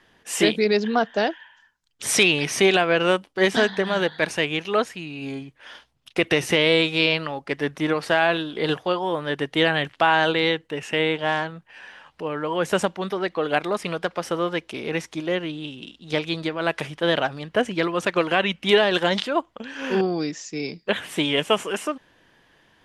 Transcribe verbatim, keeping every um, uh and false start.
Sí, ¿Prefieres matar? sí, sí, la verdad, ese tema de perseguirlos y que te ceguen o que te tiren, o sea, el, el juego donde te tiran el pallet, te cegan, o luego estás a punto de colgarlos y no te ha pasado de que eres killer y, y alguien lleva la cajita de herramientas y ya lo vas a colgar y tira el gancho. Uy, sí. Sí, eso, eso